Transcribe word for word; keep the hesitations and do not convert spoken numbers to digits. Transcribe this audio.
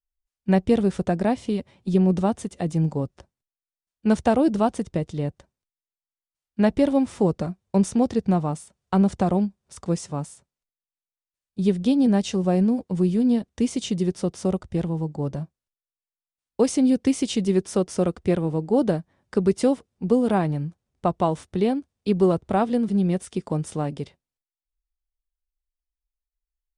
На первой фотографии ему двадцать один год. На второй двадцать пять лет. На первом фото он смотрит на вас, а на втором – сквозь вас. Евгений начал войну в июне тысяча девятьсот сорок первого года. Осенью тысяча девятьсот сорок первого года Кобытев был ранен, попал в плен и был отправлен в немецкий концлагерь.